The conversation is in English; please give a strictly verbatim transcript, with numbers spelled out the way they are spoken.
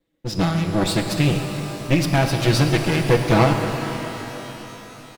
nine or sixteen. These passages indicate that God